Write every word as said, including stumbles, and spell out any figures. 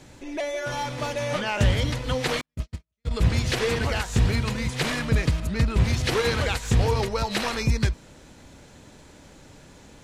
Now there ain't no way in the beach dead. I got Middle East women and Middle East bread. I got oil well money in the